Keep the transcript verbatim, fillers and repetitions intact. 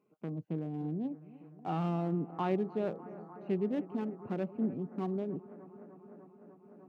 Mesela yani. Amm, ayrıca çevirirken parasını insanların